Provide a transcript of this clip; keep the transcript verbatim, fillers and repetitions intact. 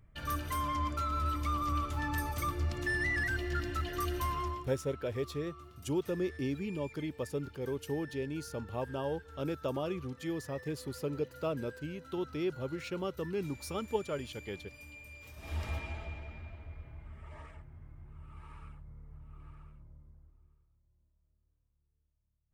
Professor કહે છે, જો તમે એવી નોકરી પસંદ કરો છો જેની સંભાવનાઓ અને તમારી રુચિઓ સાથે સુસંગતતા નથી, તો તે ભવિષ્યમાં તમને નુકસાન પહોંચાડી શકે છે.